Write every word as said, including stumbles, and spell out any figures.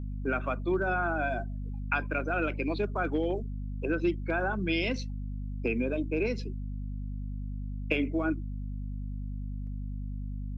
la factura atrasada, la que no se pagó, es decir, cada mes genera intereses. En cuanto